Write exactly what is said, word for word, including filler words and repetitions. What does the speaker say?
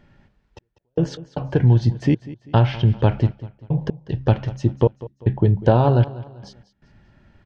Quels quater musicists astgan participontas e participonts da quintala staziun.